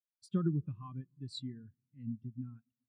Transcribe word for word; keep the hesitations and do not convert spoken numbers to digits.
started with The Hobbit this year and did not